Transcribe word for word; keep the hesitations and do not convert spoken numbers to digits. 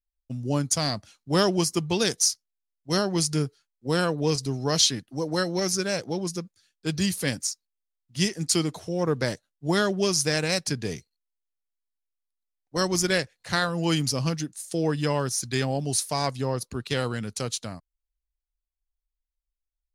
one time. Where was the blitz? Where was the where was the rush it? Where, where was it at? What was the, the defense? Getting to the quarterback. Where was that at today? Where was it at? Kyron Williams, one hundred four yards today, almost five yards per carry and a touchdown.